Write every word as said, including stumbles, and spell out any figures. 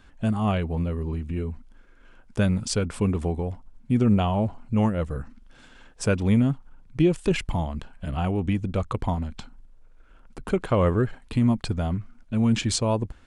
and I will never leave you." Then said Fundevogel, "Neither now nor ever." Said Lena, "Be a fish pond, and I will be the duck upon it." The cook, however, came up to them, and when she saw the